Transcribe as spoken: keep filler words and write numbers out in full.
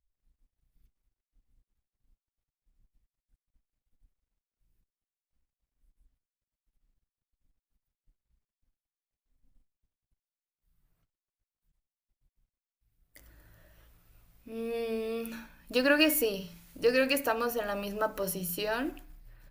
Mm, yo creo que sí. Yo creo que estamos en la misma posición.